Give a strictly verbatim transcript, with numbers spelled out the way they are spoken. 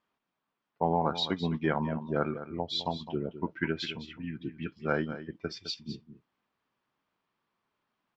Pendant la Seconde Guerre mondiale, l'ensemble de la population juive de Birzeit est assassinée.